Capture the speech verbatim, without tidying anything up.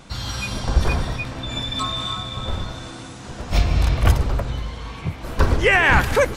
Yeah! Good